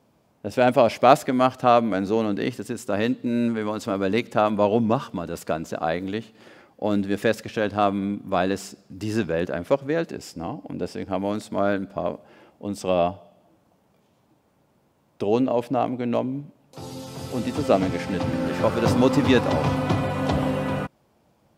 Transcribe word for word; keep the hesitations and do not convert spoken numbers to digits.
Dass wir einfach Spaß gemacht haben, mein Sohn und ich, das sitzt da hinten, wie wir uns mal überlegt haben, warum machen wir das Ganze eigentlich? Und wir festgestellt haben, weil es diese Welt einfach wert ist. Ne? Und deswegen haben wir uns mal ein paar unserer Drohnenaufnahmen genommen und die zusammengeschnitten. Ich hoffe, das motiviert auch.